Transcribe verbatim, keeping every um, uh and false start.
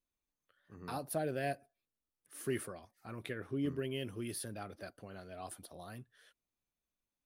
Mm-hmm. Outside of that, free for all. I don't care who you bring in, who you send out at that point on that offensive line.